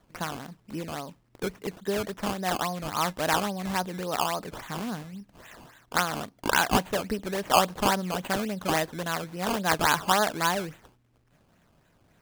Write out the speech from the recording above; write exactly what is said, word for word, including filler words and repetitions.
time, you know. It's, it's good to turn that on or off, but I don't want to have to do it all the time. Um, I, I tell people this all the time in my training class when I was young. I got hard life.